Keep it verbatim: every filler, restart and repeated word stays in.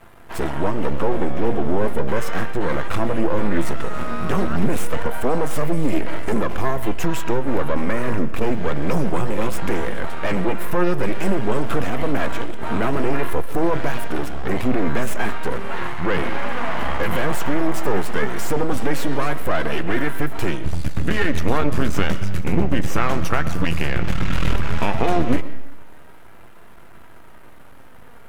has won the Golden Globe Award for Best Actor in a Comedy or Musical. Don't miss the performance of the year in the powerful true story of a man who played what no one else dared and went further than anyone could have imagined. Nominated for four BAFTAs, including Best Actor, Ray. Advanced screenings Thursday, cinemas nationwide Friday, rated fifteen. V H one presents Movie Soundtracks Weekend. A whole week.